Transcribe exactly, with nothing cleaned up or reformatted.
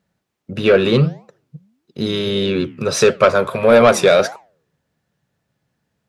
violín y no sé, pasan como demasiadas